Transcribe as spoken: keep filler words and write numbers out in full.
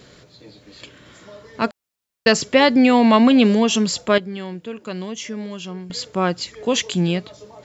а когда спят днем а мы не можем спать днем только ночью можем спать кошки нет